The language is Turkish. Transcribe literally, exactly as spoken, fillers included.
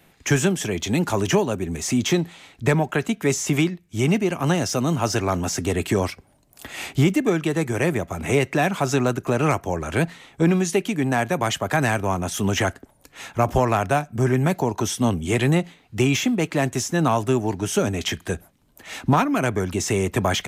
Çözüm sürecinin kalıcı olabilmesi için demokratik ve sivil yeni bir anayasanın hazırlanması gerekiyor. Yedi bölgede görev yapan heyetler hazırladıkları raporları önümüzdeki günlerde Başbakan Erdoğan'a sunacak. Raporlarda bölünme korkusunun yerini değişim beklentisinin aldığı vurgusu öne çıktı. Marmara Bölgesi Heyeti Başkanı